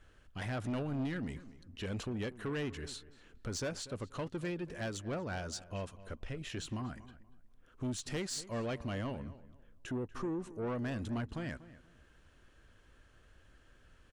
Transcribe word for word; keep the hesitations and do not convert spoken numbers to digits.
I have no one near me, gentle yet courageous, possessed of a cultivated as well as of capacious mind, whose tastes are like my own, to approve or amend my plan.